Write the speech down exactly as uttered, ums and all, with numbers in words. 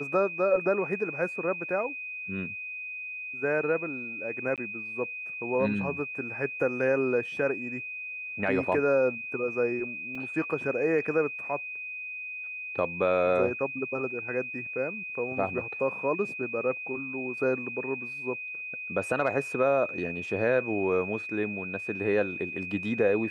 بس ده ده ده الوحيد اللي بحسه الراب بتاعه امم زي الراب الاجنبي بالظبط. هو بقى مش امم حاطط الحته اللي هي الشرقي دي، ايوه في فاهم. كده بتبقى زي موسيقى شرقيه كده بتتحط، طب آه، زي طبل بلد الحاجات دي فاهم، فهو مش فاهمك. بيحطها خالص، بيبقى الراب كله زي اللي بره بالظبط. بس انا بحس بقى يعني شهاب ومسلم والناس اللي هي ال- ال- الجديده قوي